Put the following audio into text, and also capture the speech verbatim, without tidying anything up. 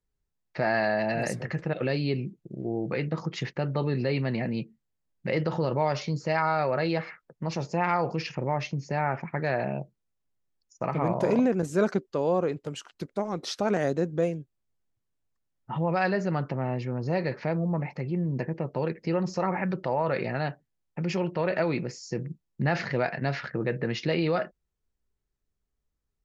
يا ساتر. فالدكاترة قليل، وبقيت باخد شيفتات دبل دايما يعني. بقيت باخد اربعة وعشرين ساعة واريح اتناشر ساعة واخش في اربعة وعشرين ساعة في حاجة طب انت ايه الصراحة. اللي نزلك الطوارئ؟ انت مش كنت بتقعد تشتغل عيادات باين؟ هو بقى لازم، انت مش بمزاجك فاهم، هم محتاجين دكاترة طوارئ كتير، وانا الصراحة بحب الطوارئ يعني. انا بحب شغل الطوارئ قوي، بس نفخ بقى نفخ بجد، مش لاقي وقت